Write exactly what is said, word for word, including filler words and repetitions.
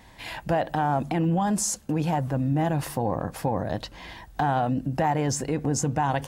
But, um, and once we had the metaphor for it, um, that is, it was about a